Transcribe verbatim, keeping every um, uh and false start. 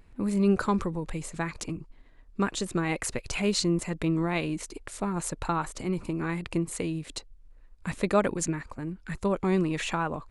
It was an incomparable piece of acting. Much as my expectations had been raised, it far surpassed anything I had conceived. I forgot it was Macklin. I thought only of Shylock.